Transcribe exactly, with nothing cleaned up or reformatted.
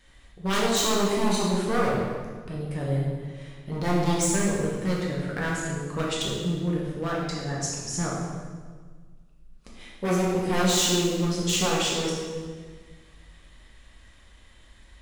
"Why did she refuse you before?" Benny cut in, and Dundee silently thanked her for asking the question he would have liked to ask himself. Was it because she wasn't sure she was